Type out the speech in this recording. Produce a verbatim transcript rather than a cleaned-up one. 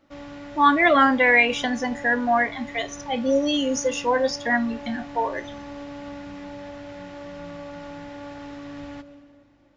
Longer loan durations incur more interest. Ideally, use the shortest term you can afford.